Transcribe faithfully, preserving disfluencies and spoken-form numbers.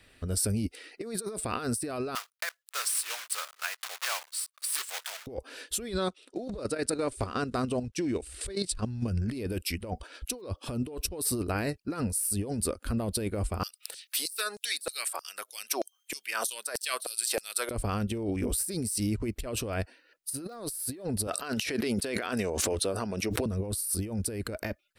的生意，因为这个法案是要让 App 的使用者来投票是否通过，所以呢 Uber 在这个法案当中就有非常猛烈的举动，做了很多措施来让使用者看到这个法案，提升对这个法案的关注。就比方说在交车之前呢，这个法案就有信息会跳出来，直到使用者按确定这个按钮，否则他们就不能够使用这个 App。